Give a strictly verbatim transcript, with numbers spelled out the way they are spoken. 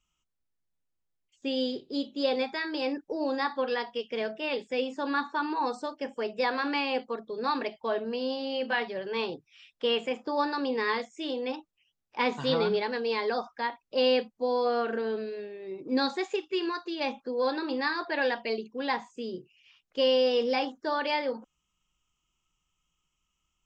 Sí, y tiene también una por la que creo que él se hizo más famoso, que fue Llámame por tu nombre, Call Me by Your Name, que ese estuvo nominada al cine, al cine, Ajá. mírame a mí, al Oscar, eh, por, mm, no sé si Timothy estuvo nominado, pero la película sí, que es la historia de un